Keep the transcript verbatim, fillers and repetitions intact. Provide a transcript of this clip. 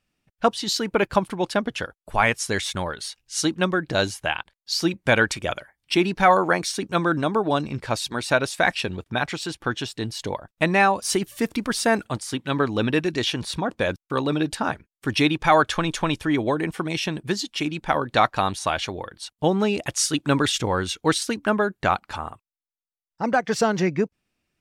Helps you sleep at a comfortable temperature, quiets their snores. Sleep Number does that. Sleep better together. J D Power ranks Sleep Number number one in customer satisfaction with mattresses purchased in-store. And now, save fifty percent on Sleep Number limited edition smart beds for a limited time. For J D Power twenty twenty-three award information, visit j d power dot com slash awards. Only at Sleep Number stores or sleep number dot com. I'm Doctor Sanjay Gupta.